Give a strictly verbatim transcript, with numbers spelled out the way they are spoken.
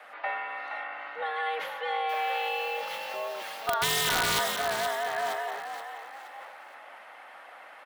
My faithful Father.